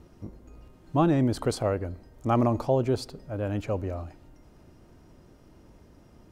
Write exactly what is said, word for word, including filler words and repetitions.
My name is Chris Harrigan, and I'm an oncologist at N H L B I.